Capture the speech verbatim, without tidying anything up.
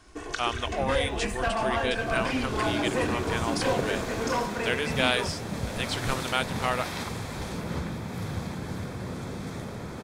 Um, the orange works pretty good. Now, how many you get it from, and also the red. There it is, guys. Thanks for coming to Magic Power.